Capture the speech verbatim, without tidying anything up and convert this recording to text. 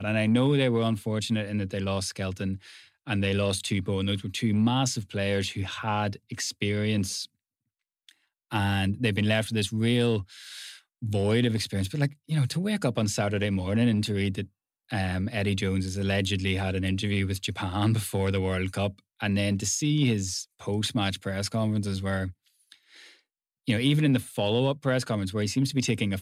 And I know they were unfortunate in that they lost Skelton and they lost Tupou, and those were two massive players who had experience, and they've been left with this real void of experience. But like, you know, to wake up on Saturday morning and to read that um, Eddie Jones has allegedly had an interview with Japan before the World Cup, and then to see his post-match press conferences where, you know, even in the follow-up press conference where he seems to be taking a